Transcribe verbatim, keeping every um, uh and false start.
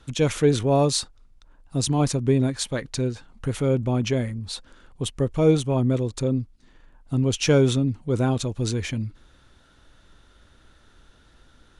Jeffreys was, as might have been expected, preferred by James, was proposed by Middleton, and was chosen without opposition.